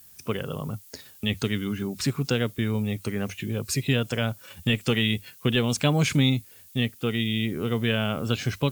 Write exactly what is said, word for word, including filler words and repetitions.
sporiadávame. Niektorí využijú psychoterapiu, niektorí navštívia psychiatra, niektorí chodia von s kamošmi, niektorí robia, začnú šport